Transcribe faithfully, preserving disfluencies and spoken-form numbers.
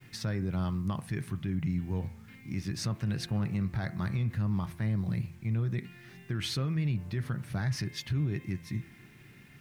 say that I'm not fit for duty. Well, is it something that's going to impact my income, my family? You know, there, there's so many different facets to it. It's